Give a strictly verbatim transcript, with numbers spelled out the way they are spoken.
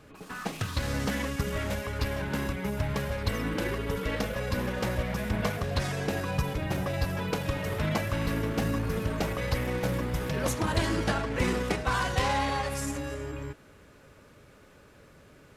Los cuarenta principales.